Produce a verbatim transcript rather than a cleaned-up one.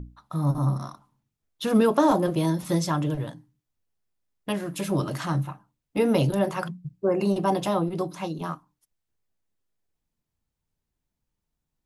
嗯，就是没有办法跟别人分享这个人。但是这是我的看法，因为每个人他可能对另一半的占有欲都不太一样。